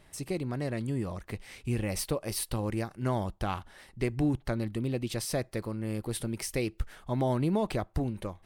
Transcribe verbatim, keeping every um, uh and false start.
anziché rimanere a New York. Il resto è storia nota. Debutta nel duemiladiciassette con eh, questo mixtape omonimo che appunto